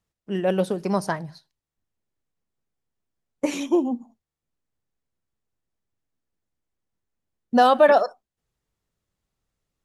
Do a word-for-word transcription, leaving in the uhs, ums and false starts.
lo- los últimos años. No, pero